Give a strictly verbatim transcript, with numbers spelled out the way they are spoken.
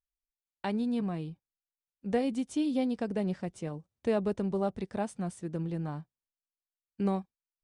Они не мои. Да и детей я никогда не хотел, ты об этом была прекрасно осведомлена. Но